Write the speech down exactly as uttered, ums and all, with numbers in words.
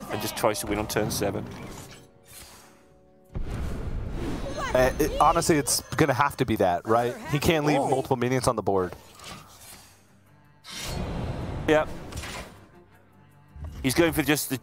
and just tries to win on turn seven. Uh, it, honestly, it's going to have to be that, right? He can't leave oh. multiple minions on the board. Yep. He's going for just the